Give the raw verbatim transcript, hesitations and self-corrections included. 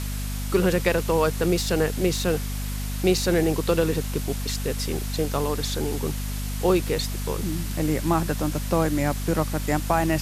kyllähän se kertoo, että missä ne, missä, missä ne niin kuin todelliset kipupisteet siinä, siinä taloudessa niin kuin oikeasti on. Mm. Eli mahdotonta toimia byrokratian paineesta.